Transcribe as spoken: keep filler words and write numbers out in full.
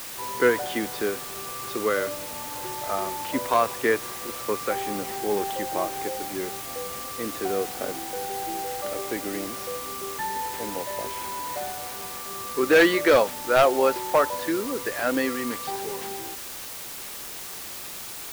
very cute to, to wear. Um, cute poskets, it's supposed to actually full of cute poskets if you're into those types of figurines and more plush. Well, there you go. That was part two of the Anime Remix Tour.